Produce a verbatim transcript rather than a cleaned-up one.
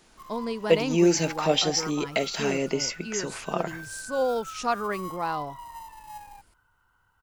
Only when but ewes have cautiously edged higher this week so far. Soul-shuddering growl.